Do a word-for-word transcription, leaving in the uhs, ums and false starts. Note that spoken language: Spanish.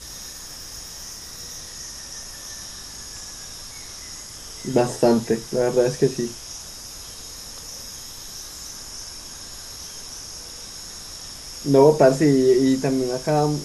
Bastante, la verdad es que sí. No, parce, y, y también acá